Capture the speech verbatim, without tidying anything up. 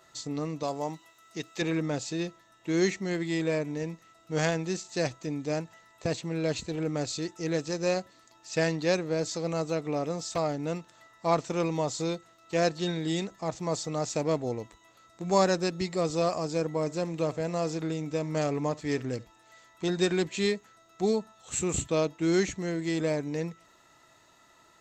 davam etdirilməsi, döyüş mövqelərinin mühəndis cəhdindən təkmilləşdirilməsi, eləcə də səngər və sığınacaqların sayının artırılması gərginliyin artmasına səbəb olub. Bu barədə Biqaza Azərbaycan Müdafiə Nazirliyində məlumat verilib. Bildirilib ki, bu xüsusda döyüş mövqelərinin